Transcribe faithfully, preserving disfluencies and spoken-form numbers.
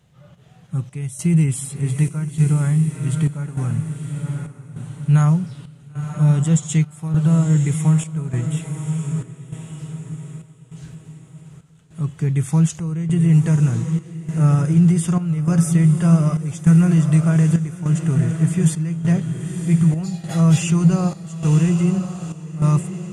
Okay, see this S D card zero and S D card one. Now uh, just check for the default storage. Okay, default storage is internal. Uh, in this ROM never set the external S D card as a default storage. If you select that, it won't uh, show the storage in uh,